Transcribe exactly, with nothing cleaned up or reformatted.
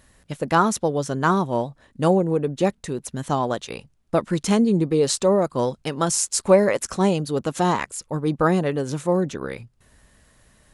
If the Gospel was a novel, no one would object to its mythology. But pretending to be historical, it must square its claims with the facts or be branded as a forgery.